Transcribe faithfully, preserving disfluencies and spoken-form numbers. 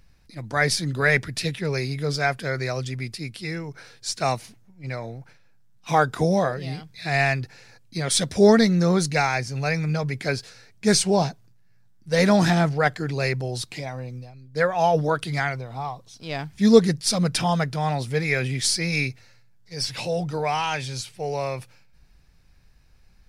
you know, Bryson Gray particularly, he goes after the L G B T Q stuff, you know, hardcore. Yeah. And, you know, supporting those guys and letting them know, because guess what? They don't have record labels carrying them. They're all working out of their house. Yeah. If you look at some of Tom McDonald's videos, you see his whole garage is full of